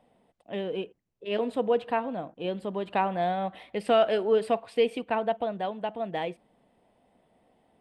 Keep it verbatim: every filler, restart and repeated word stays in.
Eu, eu, eu não sou boa de carro, não. Eu não sou boa de carro, não. Eu só, eu, eu só sei se o carro dá pra andar ou não dá pra andar.